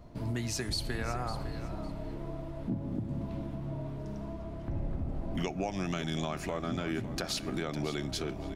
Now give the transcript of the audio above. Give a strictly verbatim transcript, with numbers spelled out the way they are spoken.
Mesosphere. You've got one remaining lifeline. I know you're desperately unwilling to